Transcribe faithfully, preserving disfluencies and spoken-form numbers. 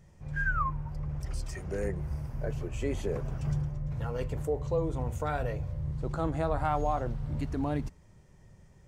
It's too big. That's what she said. Now they can foreclose on Friday. So come hell or high water, get the money.